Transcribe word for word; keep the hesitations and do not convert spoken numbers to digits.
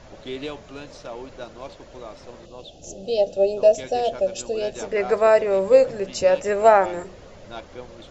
porque ele é o plano de saúde da nossa população, do nosso povo. Сбер, твой недостаток, что я тебе говорю, выключи от Ивана.